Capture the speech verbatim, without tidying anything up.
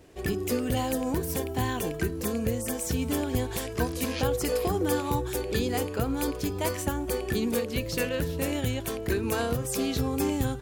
Et tout là où on se parle de tout mais aussi de rien. Quand il parle c'est trop marrant, il a comme un petit accent. Il me dit que je le fais rire, que moi aussi j'en ai un.